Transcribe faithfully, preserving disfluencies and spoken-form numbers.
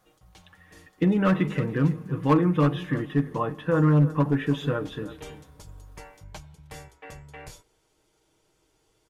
In the United Kingdom, the volumes are distributed by Turnaround Publisher Services.